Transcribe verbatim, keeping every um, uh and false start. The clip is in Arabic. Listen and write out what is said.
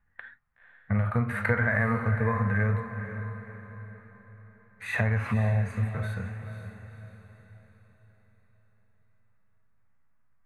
انا كنت فاكرها ايام ما كنت باخد رياضة. مفيش حاجة اسمها صفر صفر.